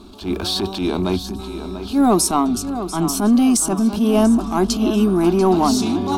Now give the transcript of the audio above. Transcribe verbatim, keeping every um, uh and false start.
A city, a nation. Hero Songs on Sunday, seven p m R T E Radio one.